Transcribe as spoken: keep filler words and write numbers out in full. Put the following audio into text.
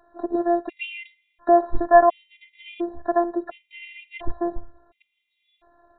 Beth sydd ar ôl sydd yn digwydd?